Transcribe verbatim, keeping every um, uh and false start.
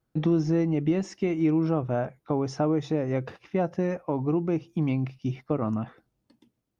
Meduzy niebieskie i różowe kołysały się jak kwiaty o grubych i miękkich koronach.